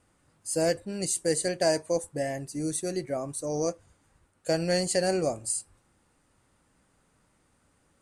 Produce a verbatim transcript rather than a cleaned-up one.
Certain special types of bands use drums over conventional ones.